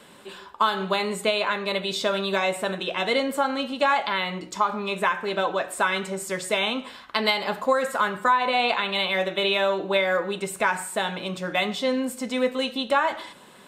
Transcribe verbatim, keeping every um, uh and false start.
On Wednesday, I'm going to be showing you guys some of the evidence on leaky gut and talking exactly about what scientists are saying. And then, of course, on Friday, I'm going to air the video where we discuss some interventions to do with leaky gut.